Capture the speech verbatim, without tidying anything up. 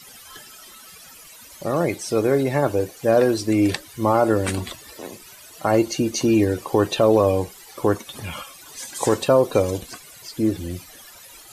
Alright, so there you have it. That is the modern I T T or Cortello, Cort, Cortelco, excuse me,